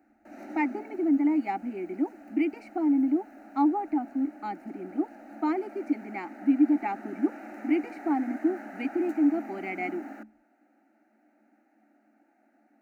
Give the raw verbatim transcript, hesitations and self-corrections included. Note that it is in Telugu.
పద్దెనిమిది వందల యాభై ఏడులో బ్రిటిష్ పాలనలో ఔవా ఠాకూర్ ఆధ్వర్యంలో పాలీకి చెందిన వివిధ ఠాకూర్లు బ్రిటిష్ పాలనకు వ్యతిరేకంగా పోరాడారు.